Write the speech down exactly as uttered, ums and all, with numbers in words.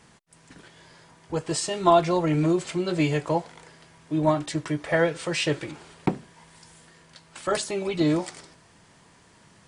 With the SIM module removed from the vehicle, we want to prepare it for shipping. First thing we do